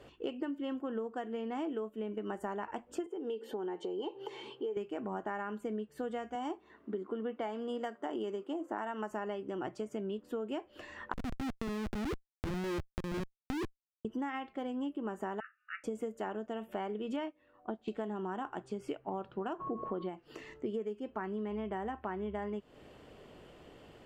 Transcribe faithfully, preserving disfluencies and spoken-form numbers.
एकदम फ्लेम को लो कर लेना है। लो फ्लेम पे मसाला अच्छे से मिक्स होना चाहिए। ये देखिए बहुत आराम से मिक्स हो जाता है, बिल्कुल भी टाइम नहीं लगता। ये देखिए सारा मसाला एकदम अच्छे से मिक्स हो गया। इतना ऐड करेंगे कि मसाला अच्छे से चारों तरफ फैल भी जाए और चिकन हमारा अच्छे से और थोड़ा कुक हो जाए। तो ये देखिए पानी मैंने डाला, पानी डालने